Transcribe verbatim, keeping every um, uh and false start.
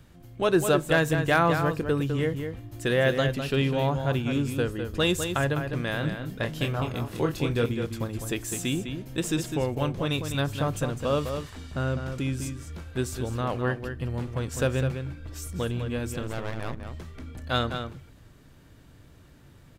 What is up, guys and gals, Rockabilly here. Today I'd like to show you all how to use the replace item command that came out in fourteen W twenty-six C. This is for one point eight snapshots and above. Uh, please, this will not work in one point seven. Just letting you guys know that right now. Um,